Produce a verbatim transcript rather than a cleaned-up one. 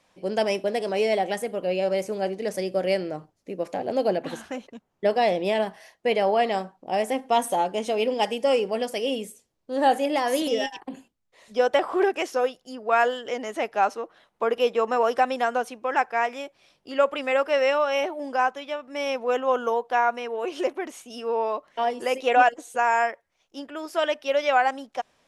Cuenta, me di cuenta que me había ido de la clase porque había aparecido un gatito y lo salí corriendo. Tipo, estaba hablando con la profesora. Ay, Loca de mierda. Pero bueno, a veces pasa que yo viene un gatito y vos lo seguís. Así es la vida. sí, yo te juro que soy igual en ese caso, porque yo me voy caminando así por la calle y lo primero que veo es un gato y ya me vuelvo loca, me voy, le persigo, Ay, le sí. quiero alzar, incluso le quiero llevar a mi casa.